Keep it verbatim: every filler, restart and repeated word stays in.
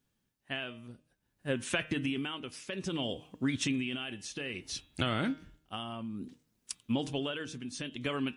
have affected the amount of fentanyl reaching the United States. All right. Um, multiple letters have been sent to government